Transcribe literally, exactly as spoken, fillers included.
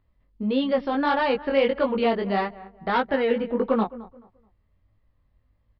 நீங்க சொன்னாலாம் எக்ஸ்ரே எடுக்க முடியாதுங்க. டாக்டர் எழுதி கொடுக்கணும்.